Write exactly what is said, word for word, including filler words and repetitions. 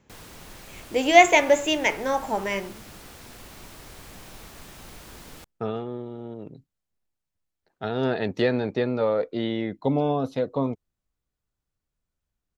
The U S Embassy made no comment. Ah, ah, entiendo, entiendo. ¿Y cómo se con